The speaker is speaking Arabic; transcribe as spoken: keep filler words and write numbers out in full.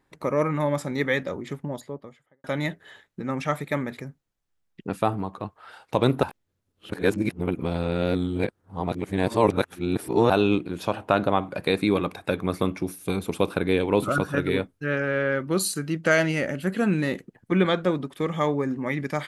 قرار ان هو مثلا يبعد او يشوف مواصلات او يشوف حاجه تانية، لانه مش عارف يكمل كده. فاهمك اه. طب انت جهاز جدا بال- عمل فينا صور ده في ال- هل الشرح بتاع الجامعه بيبقى كافي ولا بتحتاج مثلا تشوف سورسات خارجيه وراء سؤال سورسات حلو. خارجيه؟ آه، بص دي بتاع يعني الفكره ان كل ماده والدكتورها والمعيد بتاعها